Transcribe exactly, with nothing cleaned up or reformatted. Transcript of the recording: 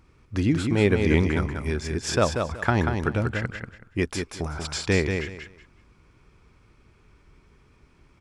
The use made of the income is itself a kind of production, its last stage.